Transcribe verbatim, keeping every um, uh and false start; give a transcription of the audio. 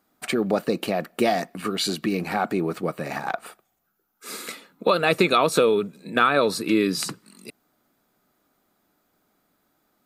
after what they can't get versus being happy with what they have. Well, and I think also Niles is